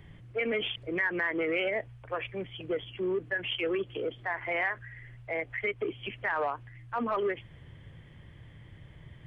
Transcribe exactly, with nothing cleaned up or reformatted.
ئێمەش نامانەوێ ڕەشنووسی دەستور بەم شێوەی کە ئێستا هەیە بخرێتە ئیسیفتاوە ئەم هەڵوێست